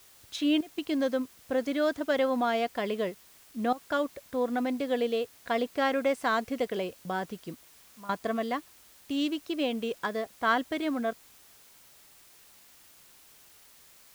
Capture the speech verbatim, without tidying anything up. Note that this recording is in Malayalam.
ക്ഷീണിപ്പിക്കുന്നതും പ്രതിരോധപരവുമായ കളികൾ നോക്കൌട്ട് ടൂർണമെന്റുകളിലെ കളിക്കാരുടെ സാധ്യതകളെ ബാധിക്കും, മാത്രമല്ല ടിവിക്ക് വേണ്ടി അത് താൽപര്യമുണർ